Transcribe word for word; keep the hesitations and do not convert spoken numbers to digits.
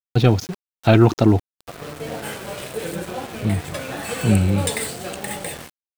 제가 알록달록. 음. 음.